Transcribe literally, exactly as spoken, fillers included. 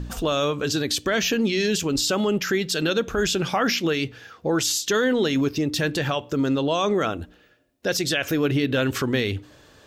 Tough love is an expression used when someone treats another person harshly or sternly with the intent to help them in the long run. That's exactly what he had done for me.